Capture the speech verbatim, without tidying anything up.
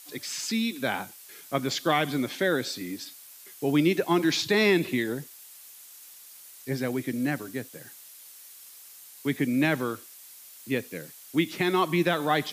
exceed that of the scribes and the Pharisees, what we need to understand here is that we could never get there. We could never get there. We cannot be that righteous.